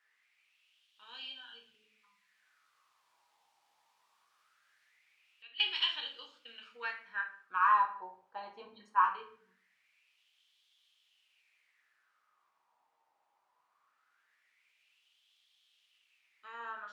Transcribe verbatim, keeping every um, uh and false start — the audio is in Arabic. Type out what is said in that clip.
اه يا نهار أبيض. آه. طب ليه ما اخذت اخت من اخواتها معاكم؟ كانت يمكن ساعدتهم. اه